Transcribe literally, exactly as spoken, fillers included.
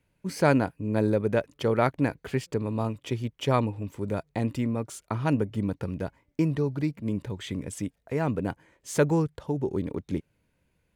ꯃꯍꯧꯁꯥꯅ ꯉꯜꯂꯕꯗ ꯆꯥꯎꯔꯥꯛꯅ ꯈ꯭ꯔꯤꯁꯇ ꯃꯃꯥꯡ ꯆꯍꯤ ꯆꯥꯝꯃ ꯍꯨꯝꯐꯨꯗ ꯑꯦꯟꯇꯤꯃꯛꯁ ꯑꯍꯥꯟꯕꯒꯤ ꯃꯇꯝꯗ ꯏꯟꯗꯣ ꯒ꯭ꯔꯤꯛ ꯅꯤꯡꯊꯧꯁꯤꯡ ꯑꯁꯤ ꯑꯌꯥꯝꯕꯅ ꯁꯒꯣꯜ ꯊꯧꯕ ꯑꯣꯏꯅ ꯎꯠꯂꯤ꯫